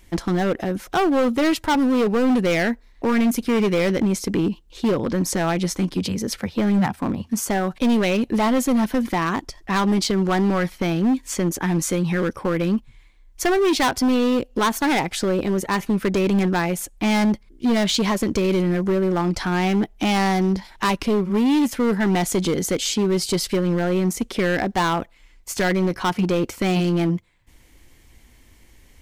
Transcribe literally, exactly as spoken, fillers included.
mental note of, oh, well, there's probably a wound there or an insecurity there that needs to be healed. And so I just thank you, Jesus, for healing that for me. So anyway, that is enough of that. I'll mention one more thing since I'm sitting here recording. Someone reached out to me last night, actually, and was asking for dating advice. And, you know, she hasn't dated in a really long time. And I could read through her messages that she was just feeling really insecure about starting the coffee date thing. And